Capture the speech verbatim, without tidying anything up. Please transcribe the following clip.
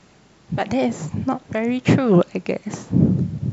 But that is not very true, I guess.